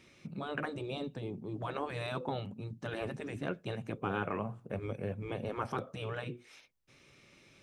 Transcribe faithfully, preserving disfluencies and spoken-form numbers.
buen rendimiento y, y buenos videos con inteligencia artificial, tienes que pagarlos. Es, me- es me- es más factible